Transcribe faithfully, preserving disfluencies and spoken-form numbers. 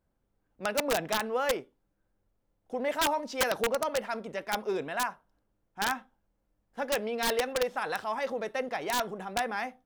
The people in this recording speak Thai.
มันก็เหมือนกันเว้ยคุณไม่เข้าห้องเชียร์แต่คุณก็ต้องไปทำกิจกรรมอื่นไหมล่ะฮะถ้าเกิดมีงานเลี้ยงบริษัทแล้วเขาให้คุณไปเต้นไก่ย่างคุณทำได้ไหม